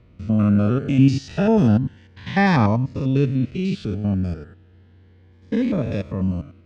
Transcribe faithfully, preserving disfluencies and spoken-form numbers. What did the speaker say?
one another, and he's telling them how to live in peace with one another. Think about that for a moment.